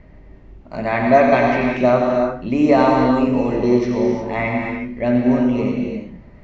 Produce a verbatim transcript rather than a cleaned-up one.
Randa Country Club, Lee Ah Moo Old Age Home and Rangoon Lane.